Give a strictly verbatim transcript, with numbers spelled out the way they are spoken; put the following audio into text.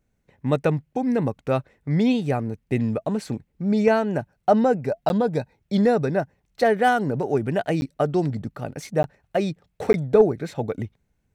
ꯃꯇꯝ ꯄꯨꯝꯅꯃꯛꯇ ꯃꯤ ꯌꯥꯝꯅ ꯇꯤꯟꯕ ꯑꯃꯁꯨꯡ ꯃꯤꯌꯥꯝꯅ ꯑꯃꯒ ꯑꯃꯒ ꯏꯟꯅꯕꯅ ꯆꯔꯥꯡꯅꯕ ꯑꯣꯏꯕꯅ ꯑꯩ ꯑꯗꯣꯝꯒꯤ ꯗꯨꯀꯥꯟ ꯑꯁꯤꯗ ꯑꯩ ꯈꯣꯏꯗꯧ ꯍꯦꯛꯇ ꯁꯥꯎꯒꯠꯂꯤ꯫